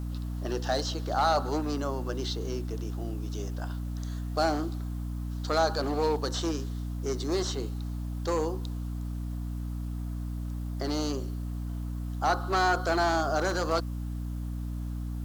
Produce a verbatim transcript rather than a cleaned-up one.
એને થાય છે કે આ ભૂમિનો બનીશે એક દી હું વિજેતા. પણ થોડાક અનુભવો પછી એ જુએ છે તો એને આત્મા તણા અરધ ભક્ત